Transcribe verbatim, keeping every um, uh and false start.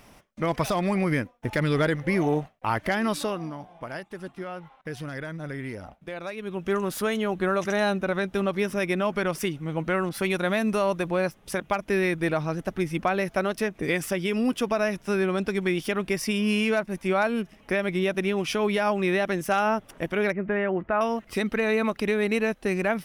Lo hemos pasado muy muy bien. El cambio de tocar en vivo, acá en Osorno, para este festival, es una gran alegría. De verdad que me cumplieron un sueño, aunque no lo crean, de repente uno piensa de que no, pero sí, me cumplieron un sueño tremendo de poder ser parte de, de los artistas principales esta noche. Ensayé mucho para esto, desde el momento que me dijeron que sí iba al festival, créanme que ya tenía un show, ya una idea pensada. Espero que a la gente le haya gustado. Siempre habíamos querido venir a este gran